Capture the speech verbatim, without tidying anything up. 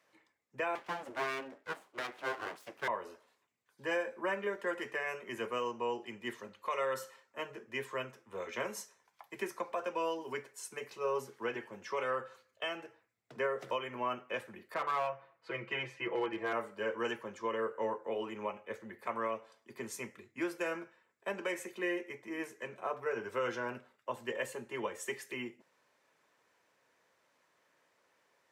Daikin's brand of lighter R C cars. The Wrangler thirty ten is available in different colors and different versions. It is compatible with Snicklow's radio controller and their all-in-one F M V camera, so in case you already have the radio controller or all-in-one F M V camera, you can simply use them. And basically it is an upgraded version of the S M T Y sixty.